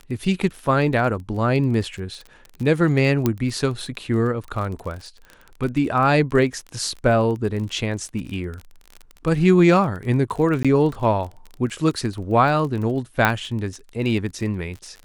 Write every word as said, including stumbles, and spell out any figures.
If he could find out a blind mistress, never man would be so secure of conquest. But the eye breaks the spell that enchants the ear. But here we are, in the court of the old hall, which looks as wild and old-fashioned as any of its inmates.